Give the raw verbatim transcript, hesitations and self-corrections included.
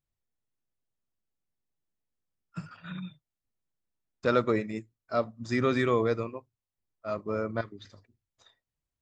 चलो कोई नहीं। अब जीरो जीरो हो गए दोनों। अब मैं पूछता हूँ।